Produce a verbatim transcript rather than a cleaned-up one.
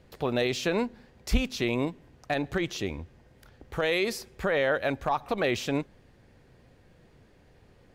explanation, teaching, and preaching. Praise, prayer, and proclamation